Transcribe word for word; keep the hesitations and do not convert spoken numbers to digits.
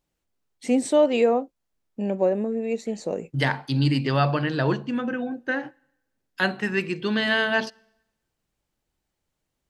Sin sodio, no podemos vivir sin sodio. Ya, y mire, y te voy a poner la última pregunta antes de que tú me hagas